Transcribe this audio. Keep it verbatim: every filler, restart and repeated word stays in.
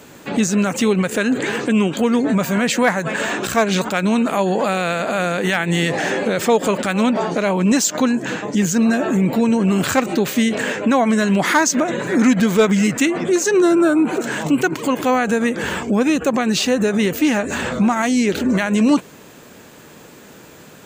لازم نعطيو المثل انه نقولوا ما فماش واحد خارج القانون او آآ آآ يعني فوق القانون، راهو الناس كل يلزمنا نكونوا نخرطوا في نوع من المحاسبه ريدوفابيليتي، يلزمنا نطبقوا القواعد هذه. وهذه طبعا الشهاده هذه فيها معايير يعني